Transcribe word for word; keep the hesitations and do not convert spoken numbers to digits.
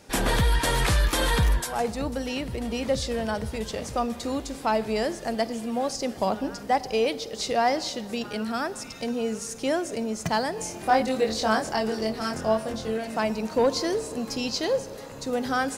I do believe indeed that children are the future. It's from two to five years, and that is the most important. That age, a child should be enhanced in his skills, in his talents. If I do get a chance, I will enhance orphan children, finding coaches and teachers to enhance